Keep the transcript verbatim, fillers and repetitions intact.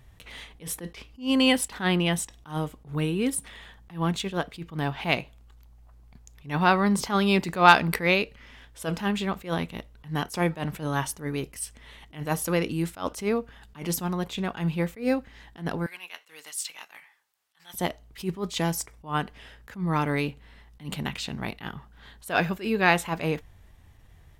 It's the teeniest, tiniest of ways. I want you to let people know, hey, you know how everyone's telling you to go out and create? Sometimes you don't feel like it. And that's where I've been for the last three weeks. And if that's the way that you felt too, I just want to let you know I'm here for you and that we're going to get through this together. And that's it. People just want camaraderie and connection right now. So I hope that you guys have a